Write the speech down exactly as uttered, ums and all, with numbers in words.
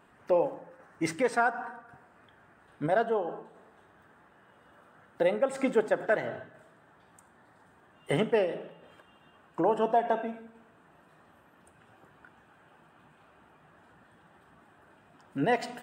तो इसके साथ मेरा जो ट्रेंगल्स की जो चैप्टर है यहीं पे क्लोज होता है टॉपिक। नेक्स्ट